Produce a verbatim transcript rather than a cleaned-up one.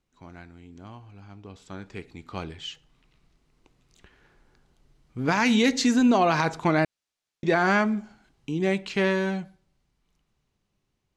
کنن و اینا، حالا هم داستان تکنیکالش. و یه چیز ناراحت کننده دیدم اینه که